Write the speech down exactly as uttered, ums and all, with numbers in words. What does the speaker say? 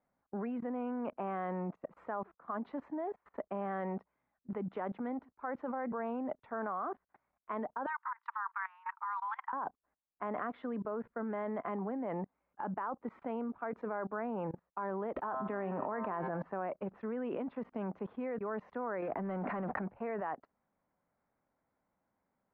reasoning and self-consciousness and the judgment parts of our brain turn off, and other parts of our brain are lit up. And actually, both for men and women, about the same parts of our brains are lit up during orgasm. So it's really interesting to hear your story and then kind of compare that